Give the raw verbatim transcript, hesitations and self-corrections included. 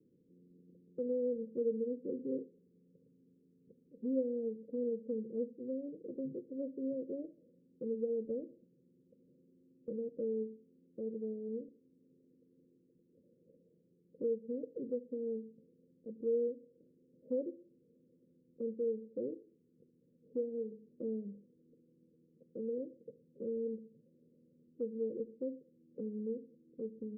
And then for the middle segment, we have kind of some isoline, I think it's supposed to be right there, and a yellow base. And that goes all the way around. For his hat, we just have a blue hood, and for his face, he has um, a mask, and this is what it looks like underneath.